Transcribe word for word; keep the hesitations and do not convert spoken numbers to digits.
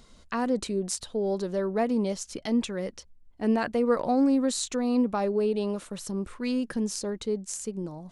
attitudes told of their readiness to enter it, and that they were only restrained by waiting for some preconcerted signal.